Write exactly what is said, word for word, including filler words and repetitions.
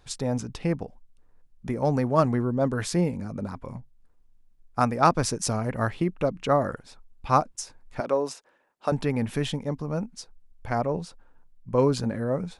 stands a table, the only one we remember seeing on the Napo. On the opposite side are heaped up jars, pots, kettles, hunting and fishing implements, paddles, bows and arrows,